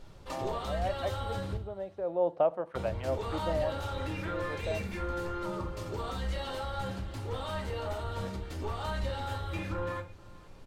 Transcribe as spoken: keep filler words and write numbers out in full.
I actually think Cuba makes it a little tougher for them. You know, Cuba has with them.